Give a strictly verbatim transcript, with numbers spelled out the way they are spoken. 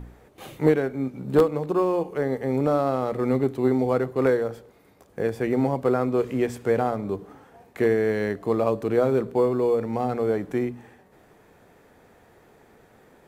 Mire, yo, nosotros en, en una reunión que tuvimos varios colegas, eh, seguimos apelando y esperando que con las autoridades del pueblo hermano de Haití